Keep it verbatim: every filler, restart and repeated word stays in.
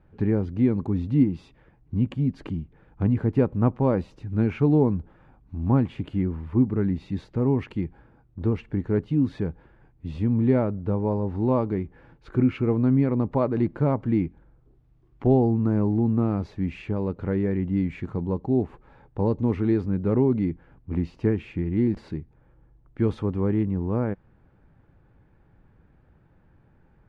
Тряс Генку: здесь, Никитский, они хотят напасть на эшелон. Мальчики выбрались из сторожки, дождь прекратился, земля отдавала влагой, с крыши равномерно падали капли. Полная луна освещала края редеющих облаков, полотно железной дороги, блестящие рельсы. Пес во дворе не лаял.